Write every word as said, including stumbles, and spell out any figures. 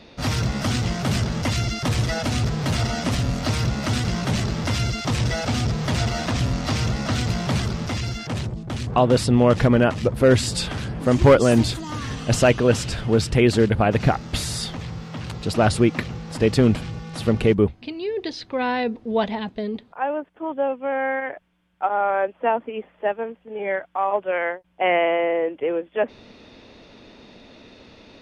All this and more coming up, but first, from Portland, a cyclist was tasered by the cops just last week. Stay tuned. It's from K B O O. Can you describe what happened? I was pulled over on Southeast seventh near Alder, and it was just